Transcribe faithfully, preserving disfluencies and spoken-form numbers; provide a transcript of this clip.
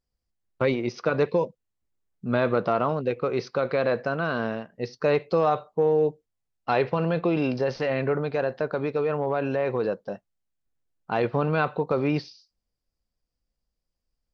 भाई इसका देखो, मैं बता रहा हूँ, देखो इसका क्या रहता है ना, इसका एक तो आपको आईफोन में कोई, जैसे एंड्रॉइड में क्या रहता है, कभी कभी यार मोबाइल लैग हो जाता है। आईफोन में आपको कभी